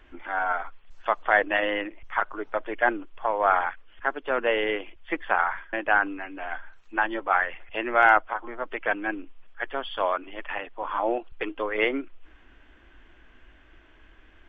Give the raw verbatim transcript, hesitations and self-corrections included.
อ่าฝักใฝ่ในพรรครีพับลิกันเพราะว่าข้าพเจ้าได้ศึกษาในด้านนั้นนโยบายเห็นว่าพรรครีพับลิกันนั้นเขาเจ้าสอนเฮ็ดให้พวกเฮาเป็นตัวเอง